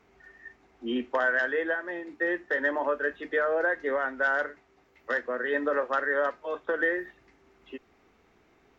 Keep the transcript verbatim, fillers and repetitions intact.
Y paralelamente tenemos otra chipeadora que va a andar recorriendo los barrios de Apóstoles,